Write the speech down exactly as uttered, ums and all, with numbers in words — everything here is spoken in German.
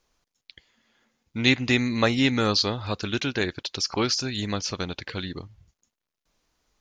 Neben dem Mallet Mörser hatte Little David das größte jemals verwendete Kaliber.